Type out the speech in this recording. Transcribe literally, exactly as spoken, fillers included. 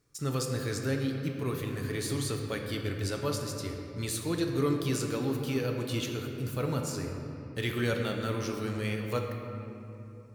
С новостных изданий и профильных ресурсов по кибербезопасности не сходят громкие заголовки об утечках информации, регулярно обнаруживаемые в